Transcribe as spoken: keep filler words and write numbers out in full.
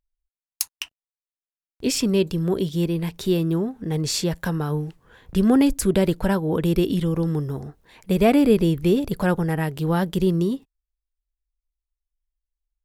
Ici nĩ ndimũ igĩrĩ na kĩenyũ na nĩ cia Kamau. Ndimũ nĩ itunda rĩkoragwo rĩrĩ irũrũ mũno. Rĩrĩa rĩrĩ rĩthĩ rĩkoragwo na rangi wa ngirini.